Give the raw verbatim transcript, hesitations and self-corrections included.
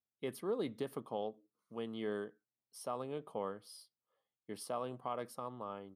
it's really difficult when you're selling a course, you're selling products online,